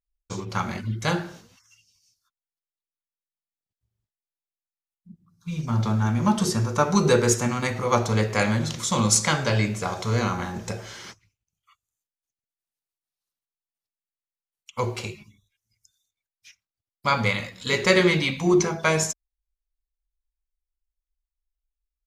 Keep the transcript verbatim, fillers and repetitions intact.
assolutamente. Sì, Madonna mia, ma tu sei andata a Budapest e non hai provato le terme? Sono scandalizzato, veramente. Ok, va bene. Le terme di Budapest